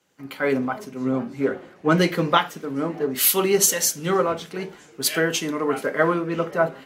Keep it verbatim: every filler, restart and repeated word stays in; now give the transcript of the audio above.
and carry them back to the room here. When they come back to the room, they'll be fully assessed neurologically, respiratory, in other words, their airway will be looked at,